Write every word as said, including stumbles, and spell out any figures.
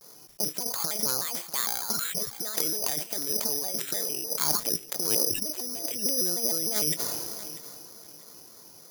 It's a part of my lifestyle. It's not even a mental life for me at this point, which is really, really nice.